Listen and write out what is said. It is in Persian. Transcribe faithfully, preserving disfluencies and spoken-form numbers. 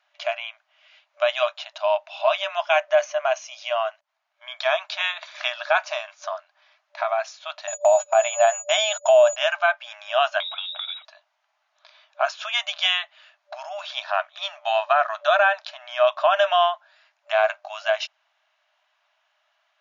کریم و یا کتاب‌های مقدس مسیحیان میگن که خلقت انسان توسط آفریننده قادر و بی‌نیاز است. از سوی دیگه گروهی هم این باور رو دارن که نیاکان ما در گذشته